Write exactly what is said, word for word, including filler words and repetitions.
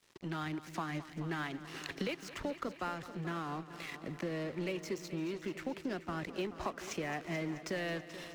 nine five nine. Let's talk about now the latest news. We're talking about mpox here, and uh,